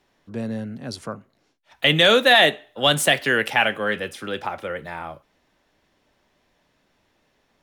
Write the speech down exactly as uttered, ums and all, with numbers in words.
been in as a firm. I know that one sector or category that's really popular right now